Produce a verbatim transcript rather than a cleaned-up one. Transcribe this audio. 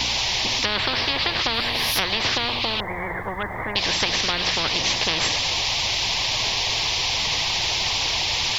The association forced at least four home visits over three to six months for each case.